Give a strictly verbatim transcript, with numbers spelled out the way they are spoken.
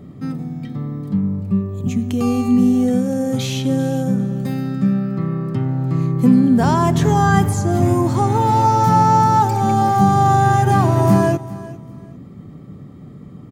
And you gave me a shove, and I tried so hard.